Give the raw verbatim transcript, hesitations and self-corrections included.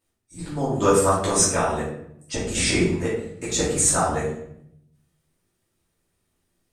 Il mondo è fatto a scale, c'è chi scende e c'è chi sale.